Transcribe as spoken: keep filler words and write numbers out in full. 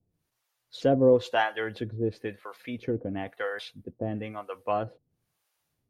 Several standards existed for feature connectors depending on the bus.